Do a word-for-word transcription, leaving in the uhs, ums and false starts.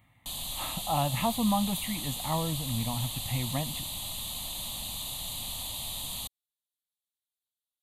Uh, the house on Mongo Street is ours, and we don't have to pay rent to